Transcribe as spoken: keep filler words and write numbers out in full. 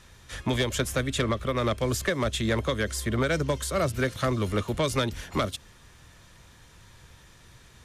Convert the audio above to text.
Mówią przedstawiciel Macrona na Polskę Maciej Jankowiak z firmy Redbox oraz dyrektor handlu w Lechu Poznań Marcin